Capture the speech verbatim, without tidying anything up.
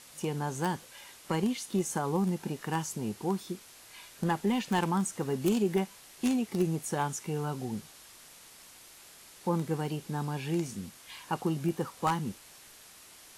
назад парижские салоны прекрасной эпохи, на пляж Нормандского берега или к Венецианской лагуне. Он говорит нам о жизни, о кульбитах памяти,